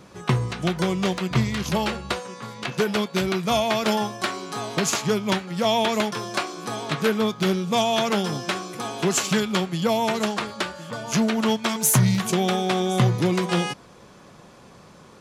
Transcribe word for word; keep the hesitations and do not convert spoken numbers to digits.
مقولم نیخم دل و دل دارم خوشگلم یارم دل و دل دارم خوشگلم یارم جونم هم سی تو گلم